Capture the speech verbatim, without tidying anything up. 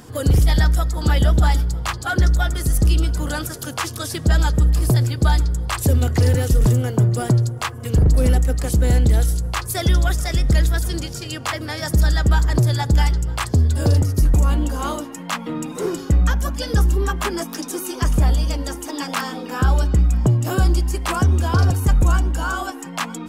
Konihlela phako mayilobali. Bawne qalbi siskimi kuransa qitqo shibanga kukhisa libani. Sema clear zoringa nobani. Dingukwela pheka spendas. Seli wasali girls fasindithi ibreak now yasithola ba antela kani. Ndithi kwani ngawe. Apho klinga phuma khona sichithisi ahlale ke ndasithanga ngawe. Ndithi kwani ngawe sakwani ngawe.